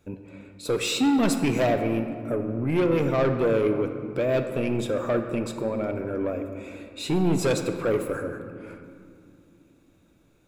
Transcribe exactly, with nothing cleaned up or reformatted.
So she must be having a really hard day with bad things or hard things going on in her life. She needs us to pray for her.